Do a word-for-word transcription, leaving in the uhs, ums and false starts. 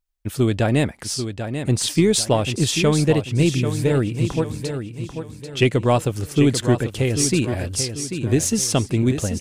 fluid dynamics. Fluid dynamics. And sphere slosh is showing that it may be very important. Jacob Roth of the Fluids Group at K S C adds, this is something we plan